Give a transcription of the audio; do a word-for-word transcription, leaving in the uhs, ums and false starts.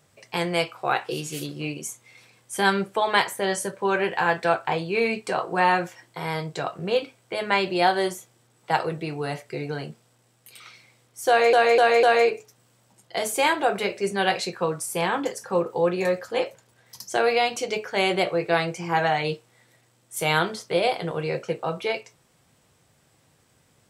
and they're quite easy to use. Some formats that are supported are .au, .wav and .mid. There may be others that would be worth Googling. So, so, so, so a sound object is not actually called sound, it's called audio clip. So we're going to declare that we're going to have a sound there, an audio clip object.